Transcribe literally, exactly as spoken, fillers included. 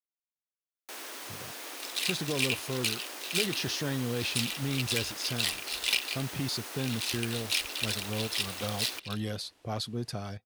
Just to go a little further, ligature strangulation means as it sounds. Some piece of thin material, like a rope or a belt, or yes, possibly a tie,